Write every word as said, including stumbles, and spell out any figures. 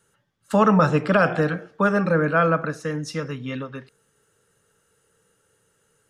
Formas de cráter pueden revelar la presencia de hielo de tierra.